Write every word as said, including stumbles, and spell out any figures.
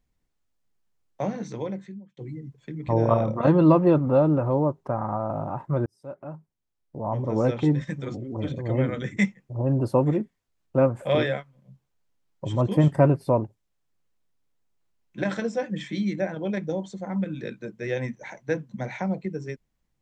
اه بس بقول لك فيلم مش طبيعي، فيلم كده. هو ابراهيم الابيض ده اللي هو بتاع احمد السقا ما وعمرو تهزرش واكد انت ما سمعتوش و- ده كمان ولا وهند ايه؟ وهند صبري. لا ما اه شفتوش. يا عم، ما امال فين شفتوش. خالد صالح؟ لا خالد صالح مش فيه، لا انا بقول لك ده هو بصفه عامه ال- ده, ده يعني ده ملحمه كده زي ده.